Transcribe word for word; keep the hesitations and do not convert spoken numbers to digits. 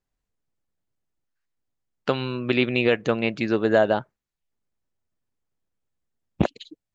तुम बिलीव नहीं करते होंगे इन चीजों पे ज्यादा।